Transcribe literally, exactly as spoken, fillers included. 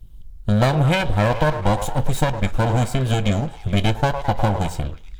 লম্হে ভাৰতত বক্স অফিচত বিফল হৈছিল যদিও বিদেশত সফল হৈছিল।